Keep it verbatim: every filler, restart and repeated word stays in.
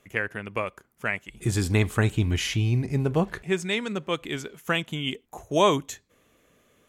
the character in the book, Frankie. Is his name Frankie Machine in the book? His name in the book is Frankie, quote,